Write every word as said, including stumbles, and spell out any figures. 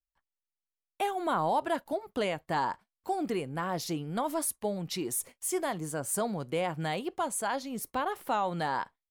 É uma obra completa, com drenagem, novas pontes, sinalização moderna e passagens para a fauna.